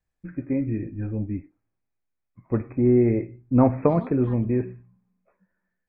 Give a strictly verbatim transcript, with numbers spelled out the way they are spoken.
O que tem de, de zumbi? Porque não são aqueles zumbis